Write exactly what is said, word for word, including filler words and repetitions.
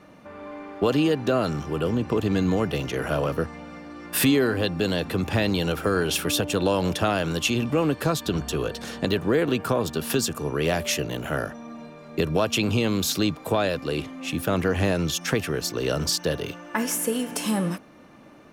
What he had done would only put him in more danger, however. Fear had been a companion of hers for such a long time that she had grown accustomed to it, and it rarely caused a physical reaction in her. Yet watching him sleep quietly, she found her hands traitorously unsteady. I saved him.